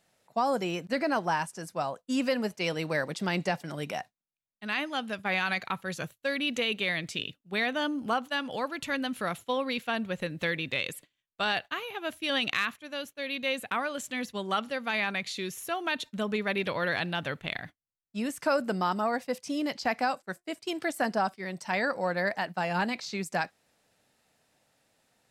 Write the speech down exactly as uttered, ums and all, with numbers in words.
quality, they're going to last as well, even with daily wear, which mine definitely get. And I love that Vionic offers a thirty-day guarantee. Wear them, love them, or return them for a full refund within thirty days. But I have a feeling after those thirty days, our listeners will love their Vionic shoes so much they'll be ready to order another pair. Use code the mom hour fifteen at checkout for fifteen percent off your entire order at vionic shoes dot com.